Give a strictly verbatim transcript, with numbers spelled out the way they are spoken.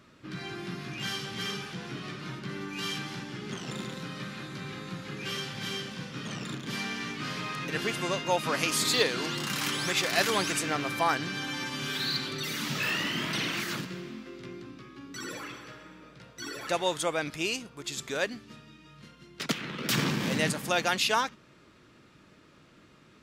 And if Reach will go for a haste too, make sure everyone gets in on the fun. Double absorb M P, which is good. And there's a flare gun shock.